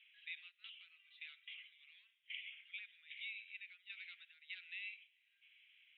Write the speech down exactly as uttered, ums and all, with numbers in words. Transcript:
Σήματα, παραδοσιακών χορών. Βλέπουμε εκεί είναι καμιά δεκαπενταριά νέοι.